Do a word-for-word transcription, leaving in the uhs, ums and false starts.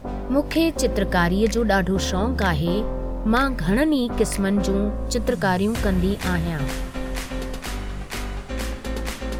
मूंखे चित्रकारीअ जो ॾाढो शौक़ु आहे। मां घणनि ई क़िस्मनि जूं चित्रकारियूं कंदी आहियां।